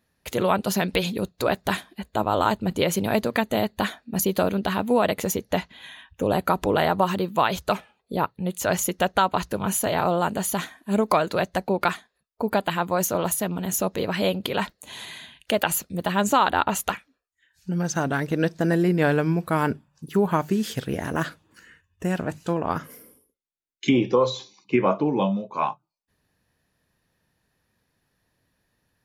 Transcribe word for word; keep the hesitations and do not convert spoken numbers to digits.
luontoisempi juttu, että, että tavallaan, että mä tiesin jo etukäteen, että mä sitoudun tähän vuodeksi ja sitten tulee kapula ja vahdinvaihto. Ja nyt se olisi sitten tapahtumassa ja ollaan tässä rukoiltu, että kuka, kuka tähän voisi olla semmoinen sopiva henkilö. Ketäs me tähän saadaan, Asta? No me saadaankin nyt tänne linjoille mukaan Juha Vihriälä. Tervetuloa. Kiitos. Kiva tulla mukaan.